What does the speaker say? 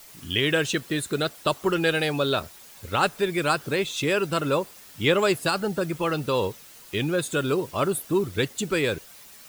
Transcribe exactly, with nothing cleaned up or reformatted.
Leadership తీసుకున్న తప్పుడు నిర్ణయం వల్ల రాత్రికి రాత్రే షేరు ధరలో ఇరవై శాతం తగ్గిపోవడంతో ఇన్వెస్టర్లు అరుస్తూ రెచ్చిపోయారు.